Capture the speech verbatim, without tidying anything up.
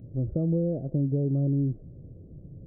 From somewhere, I think J Money